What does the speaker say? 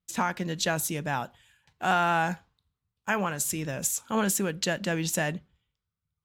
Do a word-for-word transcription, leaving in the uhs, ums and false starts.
talking to Jesse about. Uh, I want to see this. I want to see what J- W said.